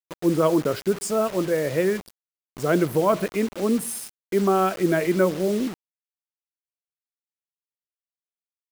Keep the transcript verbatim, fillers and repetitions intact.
unser Unterstützer und er hält seine Worte in uns immer in Erinnerung.